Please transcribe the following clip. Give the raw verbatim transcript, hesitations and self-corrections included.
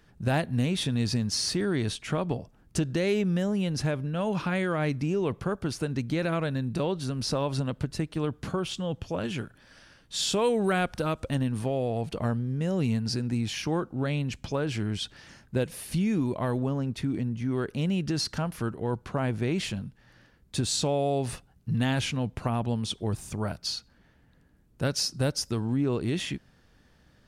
That nation is in serious trouble. Today, millions have no higher ideal or purpose than to get out and indulge themselves in a particular personal pleasure. So wrapped up and involved are millions in these short-range pleasures that few are willing to endure any discomfort or privation to solve national problems or threats. That's, that's the real issue.